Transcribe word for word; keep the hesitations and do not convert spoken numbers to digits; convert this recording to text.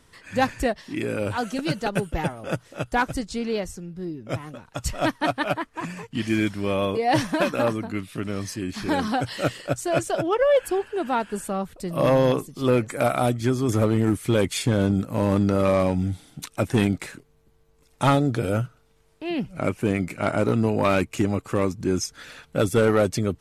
Doctor Yeah. I'll give you a double barrel. Doctor Julius Mbu Manga. You did it well. Yeah. That was a good pronunciation. so, so what are we talking about this afternoon? Oh, look, I, I just was having a reflection on, um, I think, anger. Mm. I think, I, I don't know why I came across this. As I was writing a